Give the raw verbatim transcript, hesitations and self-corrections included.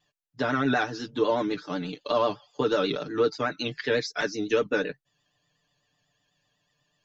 در آن لحظه دعا میخوانی آه خدایا لطفا این خرس از اینجا بره.